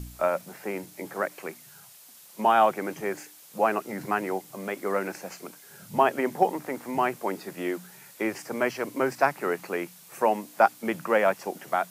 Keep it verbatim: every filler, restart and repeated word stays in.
uh, the scene incorrectly. My argument is, why not use manual and make your own assessment? My, the important thing from my point of view is to measure most accurately from that mid-grey I talked about